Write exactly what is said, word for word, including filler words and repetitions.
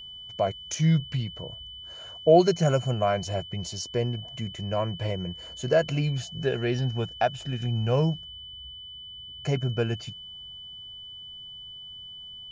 by two people. All the telephone lines have been suspended due to non-payment, so that leaves the residents with absolutely no capability